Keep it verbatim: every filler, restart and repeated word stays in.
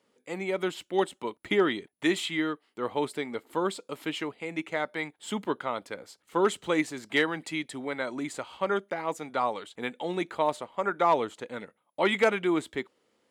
any other sportsbook, period. This year, they're hosting the first official handicapping super contest. First place is guaranteed to win at least one hundred thousand dollars, and it only costs one hundred dollars to enter. All you got to do is pick